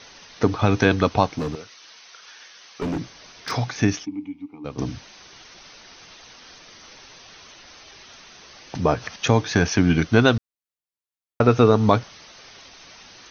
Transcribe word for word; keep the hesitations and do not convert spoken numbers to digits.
Harita hem de patladı. Böyle çok sesli bir düdük alırdım. Bak çok sesli bir düdük. Neden? Haritadan bak.